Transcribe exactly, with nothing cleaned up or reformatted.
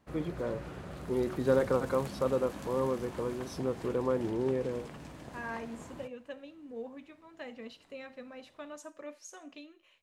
Foi de cara. E pisar naquela calçada da fama, ver aquelas assinaturas maneiras. Ah, isso daí eu também morro de vontade. Eu acho que tem a ver mais com a nossa profissão. Quem,